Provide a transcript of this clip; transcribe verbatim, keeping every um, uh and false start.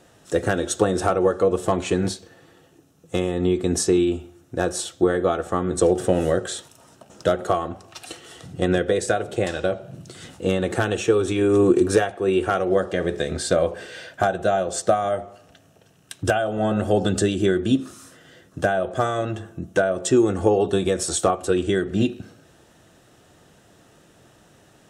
that kind of explains how to work all the functions. And you can see that's where I got it from. It's old phone works dot com, and they're based out of Canada, and it kind of shows you exactly how to work everything. So how to dial star, dial one, hold until you hear a beep, dial pound, dial two and hold against the stop till you hear a beep,